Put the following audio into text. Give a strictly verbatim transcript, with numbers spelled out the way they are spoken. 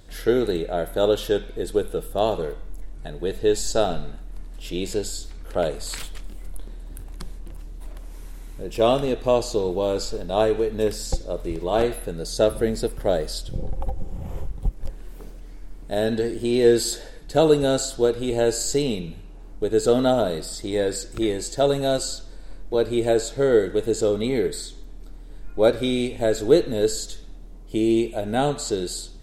Truly our fellowship is with the Father and with his Son, Jesus Christ. John the Apostle was an eyewitness of the life and the sufferings of Christ. And he is telling us what he has seen with his own eyes. He has he is telling us what he has heard with his own ears. What he has witnessed, he announces